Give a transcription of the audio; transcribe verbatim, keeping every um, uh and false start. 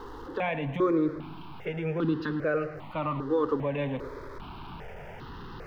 butaali jooni e ɗi ngoni caggal karot gooto boɗeejo